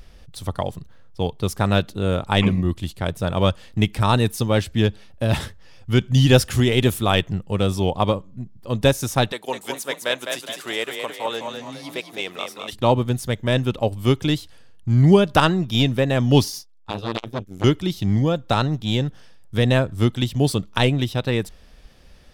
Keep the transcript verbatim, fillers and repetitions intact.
zu verkaufen. So, das kann halt äh, eine Möglichkeit sein. Aber Nick Khan jetzt zum Beispiel äh, wird nie das Creative leiten oder so. Aber, und das ist halt der Grund, Vince McMahon wird sich die Creative-Kontrolle nie wegnehmen lassen. Und ich glaube, Vince McMahon wird auch wirklich nur dann gehen, wenn er muss. Also er wird wirklich nur dann gehen, wenn er wirklich muss. Und eigentlich hat er jetzt